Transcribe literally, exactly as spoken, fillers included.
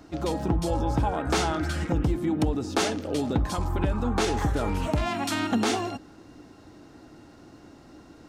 You go through all those hard times, he'll give you all the strength, all the comfort and the wisdom.